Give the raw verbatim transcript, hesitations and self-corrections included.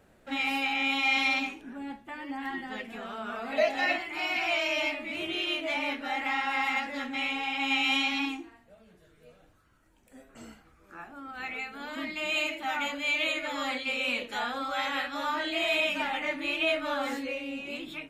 बोले कौआ बोले गड़बड़ बोले